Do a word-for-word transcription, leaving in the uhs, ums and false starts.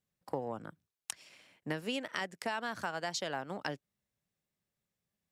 קורונה. נבין עד כמה החרדה שלנו על